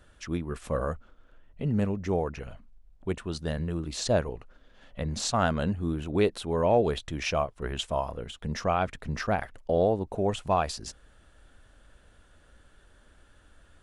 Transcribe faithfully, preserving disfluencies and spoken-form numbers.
which we refer, in Middle Georgia, which was then newly settled, and Simon, whose wits were always too sharp for his father's, contrived to contract all the coarse vices